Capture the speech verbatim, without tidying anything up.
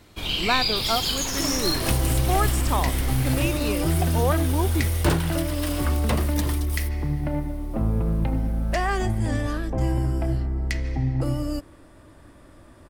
Lather up with the news, sports talk, comedians, or movies.